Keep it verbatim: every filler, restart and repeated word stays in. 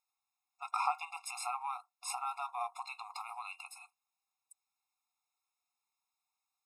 なんかハーゲンダッツやサラバサラダバーポテトも食べ放題ってやつ。